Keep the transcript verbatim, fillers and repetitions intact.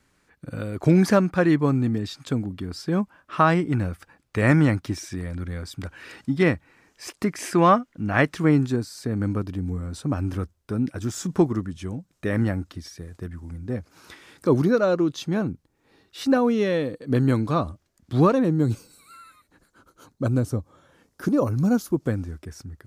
어, 공삼팔이 번님의 신청곡이었어요. High Enough, Damn Yankees의 노래였습니다. 이게 스틱스와 나이트 레인저스의 멤버들이 모여서 만들었던 아주 슈퍼그룹이죠. Damn Yankees의 데뷔곡인데, 그러니까 우리나라로 치면 신하위의 몇 명과 부활의 몇 명이 만나서 그게 얼마나 슈퍼밴드였겠습니까?